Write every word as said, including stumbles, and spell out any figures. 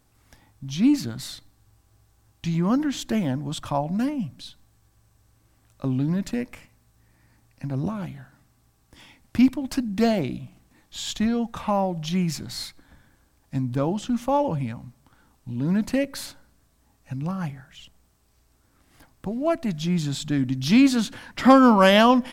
Jesus, do you understand, was called names? A lunatic and a liar. People today still call Jesus and those who follow him lunatics and liars. But what did Jesus do? Did Jesus turn around